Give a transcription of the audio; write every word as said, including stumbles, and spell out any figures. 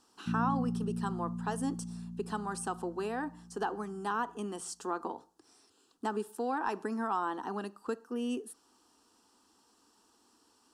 how we can become more present, become more self-aware so that we're not in this struggle. Now, before I bring her on, I want to quickly